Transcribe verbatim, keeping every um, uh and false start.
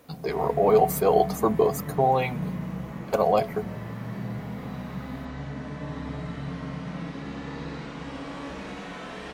They were oil-filled for both cooling and electric.